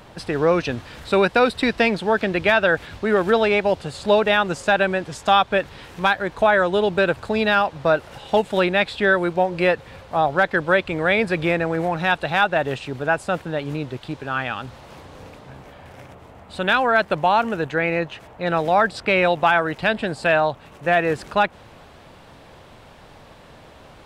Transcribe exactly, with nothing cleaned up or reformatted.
erosion. So with those two things working together, we were really able to slow down the sediment, to stop it. It might require a little bit of clean out, but hopefully next year we won't get uh, record-breaking rains again and we won't have to have that issue, but that's something that you need to keep an eye on. So now we're at the bottom of the drainage in a large-scale bioretention cell that is collecting